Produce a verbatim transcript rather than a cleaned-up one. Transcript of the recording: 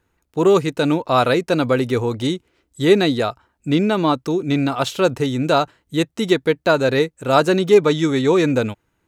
ಪುರೋಹಿತನು ಆ ರೈತನ ಬಳಿಗೆ ಹೋಗಿ, ಏನಯ್ಯಾ, ನಿನ್ನ ಮಾತು ನಿನ್ನ ಅಶ್ರದ್ಧೆಯಿಂದ ಎತ್ತಿಗೆ ಪೆಟ್ಟಾದರೆ ರಾಜನಿಗೇ ಬಯ್ಯುವೆಯೋ ಎಂದನು.